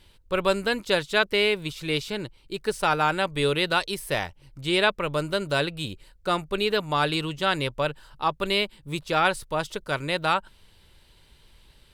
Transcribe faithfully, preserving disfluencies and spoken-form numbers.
प्रबंधन चर्चा ते विश्लेषण इक सलाना ब्यौरे दा हिस्सा ऐ जेह्‌ड़ा प्रबंधन दल गी कंपनी दे माली रुझानें पर अपने विचार स्पश्ट करने दा